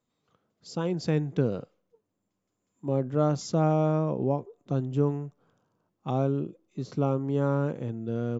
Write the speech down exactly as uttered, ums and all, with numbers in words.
Science Centre, Madrasah Wak Tanjong Al Islamiah and